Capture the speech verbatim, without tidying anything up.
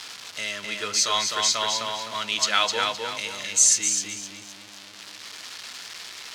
and we go song for song on each album and see